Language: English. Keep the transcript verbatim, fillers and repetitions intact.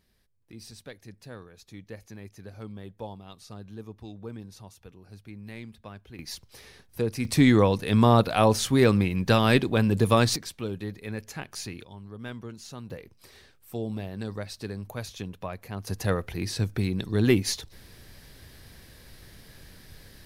The suspected terrorist who detonated a homemade bomb outside Liverpool Women's Hospital has been named by police. thirty-two-year-old Imad Al-Swilmin died when the device exploded in a taxi on Remembrance Sunday. Four men arrested and questioned by counter-terror police have been released.